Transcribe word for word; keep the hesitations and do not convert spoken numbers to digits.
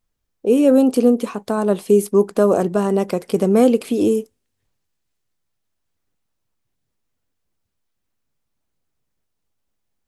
ايه يا بنتي اللي انتي حاطاه على الفيسبوك ده وقلبها نكد كده، مالك في ايه؟